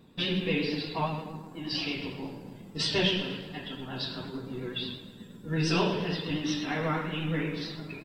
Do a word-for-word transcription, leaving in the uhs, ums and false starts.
Base is often inescapable, especially after the last couple of years. The result has been skyrocketing rates of